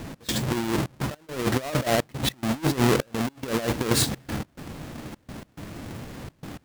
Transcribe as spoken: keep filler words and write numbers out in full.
The primary drawback to using a media like this